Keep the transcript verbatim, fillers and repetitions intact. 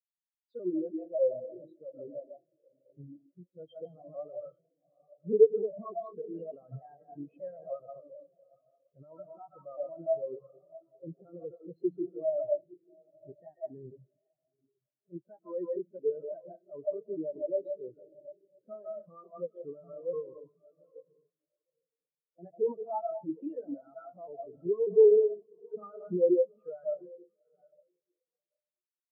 Certainly, every day I just start to let keep touching on all of beautiful hopes that we have on that and share our hopes. And I want to talk about one of those in kind of a specific way this afternoon. In preparation for this, I was looking at a list of current conflicts around the world. And I came across a computer map called the Global Conflict Tracker.